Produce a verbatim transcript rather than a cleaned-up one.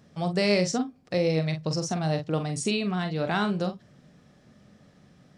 De eso, eh, mi esposo se me desploma encima llorando.